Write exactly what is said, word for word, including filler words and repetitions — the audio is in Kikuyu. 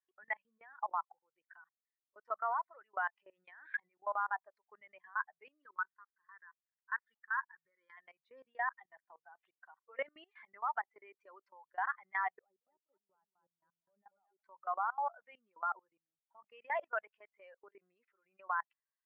na hinya wa kũhũthĩka. Ũtonga wa bũrũri wa Kenya nĩguo wa gatatũ kũneneha thĩinĩ wa Sub-Sahara Africa mbere ya Nigeria na South Africa. Ũrĩmi nĩ wambatĩrĩtie ũtonga na andũ aingĩ a bũrũri wa Kenya monaga ũtonga wao thĩinĩ wa ũrĩmi. Honge iria ithondekete ũrĩmi bũrũri-inĩ wa Kenya